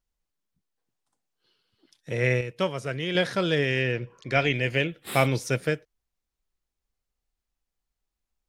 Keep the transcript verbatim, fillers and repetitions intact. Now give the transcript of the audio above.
טוב, אז אני אלך על גארי נבל, פעם נוספת.